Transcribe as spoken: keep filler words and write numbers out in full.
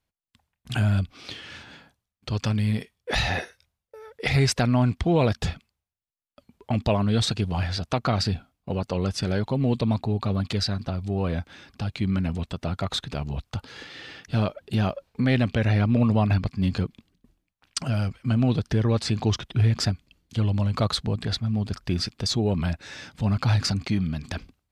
ää, tota niin, heistä noin puolet on palannut jossakin vaiheessa takaisin, ovat olleet siellä joko muutama kuukauden, kesän tai vuoden tai kymmenen vuotta tai kaksikymmentä vuotta. Ja, ja meidän perhe ja mun vanhemmat, niin kuin, ää, me muutettiin Ruotsiin kuusikymmentäyhdeksän, jolloin mä olin kaksivuotias, me muutettiin sitten Suomeen vuonna kahdeksankymmentä.